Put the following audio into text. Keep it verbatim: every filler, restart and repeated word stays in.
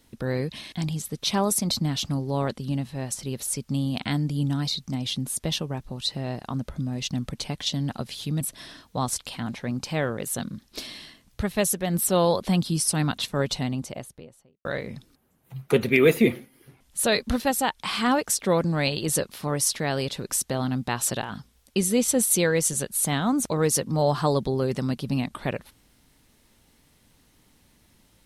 Brew, and he's the Chalice International Law at the University of Sydney and the United Nations Special Rapporteur on the promotion and protection of humans whilst countering terrorism. Professor Ben Saul, thank you so much for returning to S B S Hebrew. Good to be with you. So, Professor, how extraordinary is it for Australia to expel an ambassador? Is this as serious as it sounds, or is it more hullabaloo than we're giving it credit for?